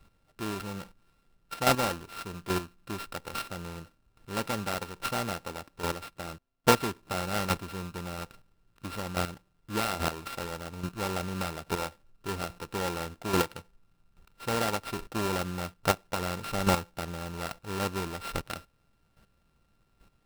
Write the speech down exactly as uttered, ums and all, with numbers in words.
siihen sävellyksiin tuskapossa, niin legendaariset sanat ovat puolestaan osittain ainakin syntyneet Isämaan jäähallussa, jolla nimellä tuo puhetta tuolloin kulki. Seuraavaksi kuulemme kappaleen sanoittaneen ja levylle sekä